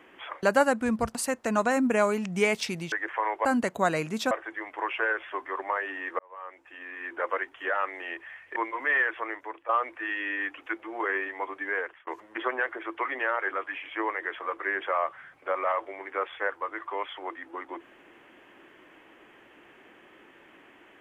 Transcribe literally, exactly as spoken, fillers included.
La data più importante è il sette novembre o il dieci di che fanno parte qual è il diciotto? Parte di un processo che ormai va avanti da parecchi anni. Secondo me sono importanti tutte e due in modo diverso. Bisogna anche sottolineare la decisione che è stata presa dalla comunità serba del Kosovo di boicottare